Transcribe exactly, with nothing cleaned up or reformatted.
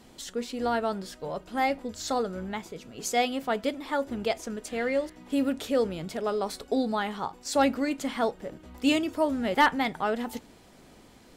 Squishy Live underscore, a player called Solomon messaged me saying if I didn't help him get some materials, he would kill me until I lost all my heart. So I agreed to help him. The only problem is that meant I would have to